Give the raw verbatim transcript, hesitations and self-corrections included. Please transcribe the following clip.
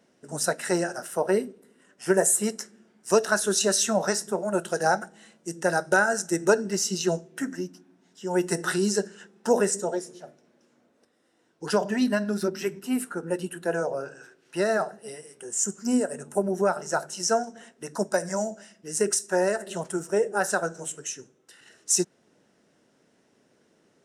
consacrée à la forêt. Je la cite, « Votre association Restaurons Notre-Dame est à la base des bonnes décisions publiques qui ont été prises pour restaurer ces châteaux. » Aujourd'hui, l'un de nos objectifs, comme l'a dit tout à l'heure Pierre, est de soutenir et de promouvoir les artisans, les compagnons, les experts qui ont œuvré à sa reconstruction.